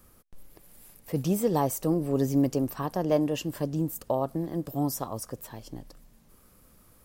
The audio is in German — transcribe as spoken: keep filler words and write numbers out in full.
Für diese Leistung wurde sie mit dem Vaterländischen Verdienstorden in Bronze ausgezeichnet.